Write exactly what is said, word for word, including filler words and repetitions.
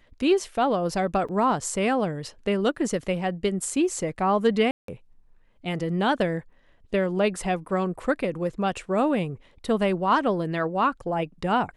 These fellows are but raw sailors. They look as if they had been seasick all the day. And another, their legs have grown crooked with much rowing, till they waddle in their walk like ducks.